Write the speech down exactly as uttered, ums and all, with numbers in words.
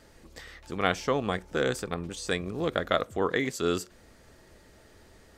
So when I show them like this, and I'm just saying, look, I got four aces,